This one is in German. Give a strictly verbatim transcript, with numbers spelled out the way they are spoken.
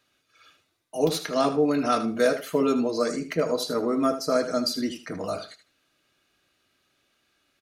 Ausgrabungen haben wertvolle Mosaike aus der Römerzeit ans Licht gebracht.